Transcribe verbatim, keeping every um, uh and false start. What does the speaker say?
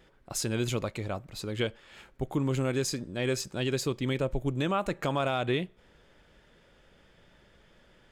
asi nevydržel taky hrát prostě, takže pokud možno najděte si, najděte si, najděte si toho teammate, a pokud nemáte kamarády,